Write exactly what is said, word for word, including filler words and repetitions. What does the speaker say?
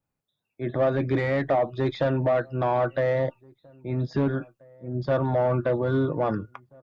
It was a great objection but not a insur- insurmountable one.